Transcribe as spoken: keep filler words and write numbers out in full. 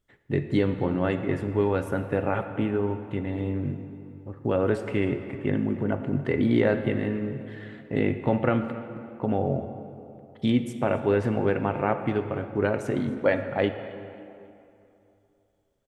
de tiempo, ¿no? Hay, es un juego bastante rápido, tienen los jugadores que, que tienen muy buena puntería, tienen, eh, compran como kits para poderse mover más rápido, para curarse y bueno, hay